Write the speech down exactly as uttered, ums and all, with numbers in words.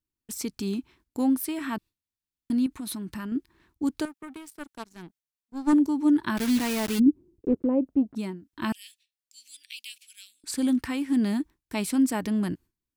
University, गंसे हादोरनि फसंथान, उत्तर प्रदेश सोरखारजों गुबुन गुबुन आरोंदायारि, एप्लाइड बिगियान आरो गुबुन आयदाफोराव सोलोंथाय होनो गायसनजादोंमोन।